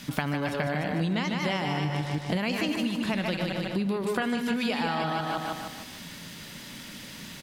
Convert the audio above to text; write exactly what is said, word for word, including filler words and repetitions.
friendly with her. And we met then, and then I think we kind of like, like we were friendly through Yael.